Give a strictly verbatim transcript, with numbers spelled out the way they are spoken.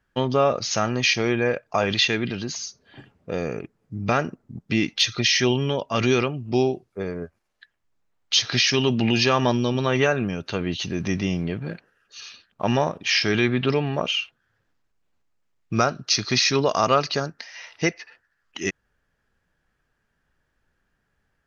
Onu da seninle şöyle ayrışabiliriz. Ee, Ben bir çıkış yolunu arıyorum. Bu e, çıkış yolu bulacağım anlamına gelmiyor tabii ki de dediğin gibi. Ama şöyle bir durum var. Ben çıkış yolu ararken hep